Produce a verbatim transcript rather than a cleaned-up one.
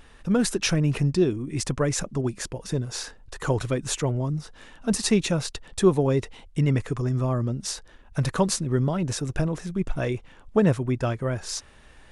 The most that training can do is to brace up the weak spots in us, to cultivate the strong ones, and to teach us to avoid inimical environments, and to constantly remind us of the penalties we pay whenever we digress.